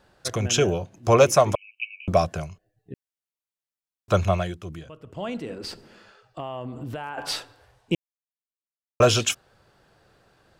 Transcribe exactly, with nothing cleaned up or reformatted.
skończyło, polecam wam debatę. Dostępna na YouTubie. Ale rzecz